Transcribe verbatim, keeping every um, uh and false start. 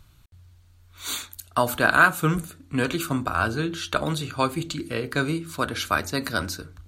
Auf der A fünf nördlich von Basel stauen sich häufig die Lkw vor der Schweizer Grenze.